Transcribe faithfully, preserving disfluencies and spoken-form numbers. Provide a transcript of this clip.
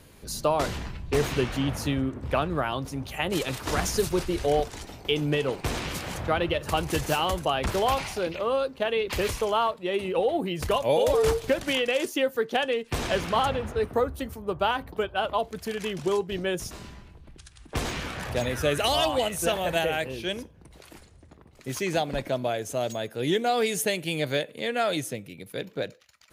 start here for the G two gun rounds, and Kenny aggressive with the ult in middle. Trying to get hunted down by Glocks, and uh, Kenny pistol out. Yeah, he, oh, he's got oh. more. Could be an ace here for Kenny as Man is approaching from the back, but that opportunity will be missed. Kenny says, I oh, want some of that action. He sees I'm going to come by his side, Michael. You know he's thinking of it. You know he's thinking of it, but